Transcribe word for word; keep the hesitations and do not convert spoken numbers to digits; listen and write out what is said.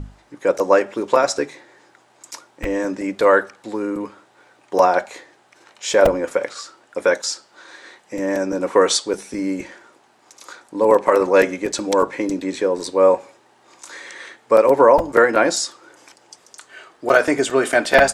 You've got the light blue plastic and the dark blue black shadowing effects effects and then of course with the lower part of the leg you get some more painting details as well. But overall, very nice. What I think is really fantastic